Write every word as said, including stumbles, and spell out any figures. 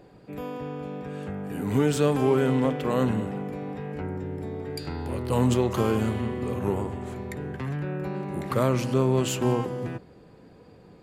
И мы завоем от ран, потом залкаем даров. У каждого свой